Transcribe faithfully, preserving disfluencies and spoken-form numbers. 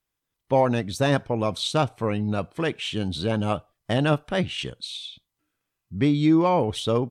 for an example of suffering, afflictions, and, a, and of patience. Be you also